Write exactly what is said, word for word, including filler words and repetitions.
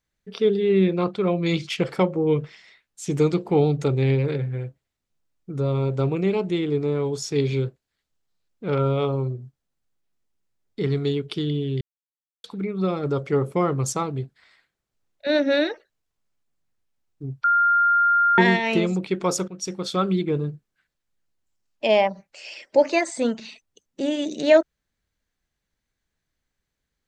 que ele naturalmente acabou se dando conta, né, é, da, da maneira dele, né? Ou seja, ah, ele meio que descobrindo da, da pior forma, sabe? Uhum. Eu Ai, temo que possa acontecer com a sua amiga, né? é. Porque assim, e, e eu